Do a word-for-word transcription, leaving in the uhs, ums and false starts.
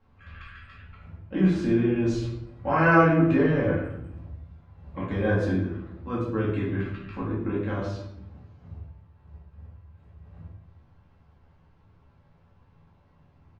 Are you serious? Why are you there? Okay, that's it. Let's break it before they break us.